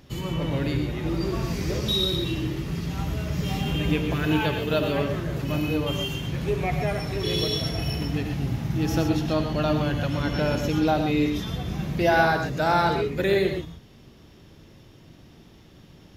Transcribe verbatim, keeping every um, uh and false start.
पकौड़ी, देखिए पानी का पूरा बंदोबस्त, ये सब स्टॉक पड़ा हुआ है, टमाटर, शिमला मिर्च, प्याज, दाल, ब्रेड।